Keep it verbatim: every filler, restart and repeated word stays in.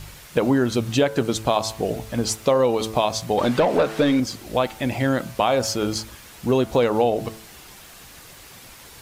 that we are as objective as possible and as thorough as possible, and don't let things like inherent biases really play a role.